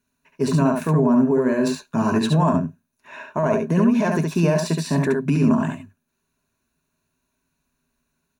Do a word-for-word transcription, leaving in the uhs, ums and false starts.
is not for one, whereas God is one. All right, then we have the chiastic center B line.